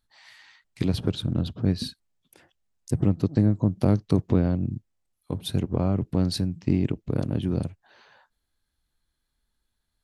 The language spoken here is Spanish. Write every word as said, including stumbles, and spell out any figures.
que las personas pues de pronto tengan contacto, puedan observar, o puedan sentir o puedan ayudar